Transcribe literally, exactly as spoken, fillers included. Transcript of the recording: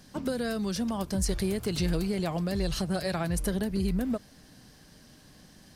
عبر مجمع التنسيقيات الجهوية لعمال الحظائر عن استغرابه مما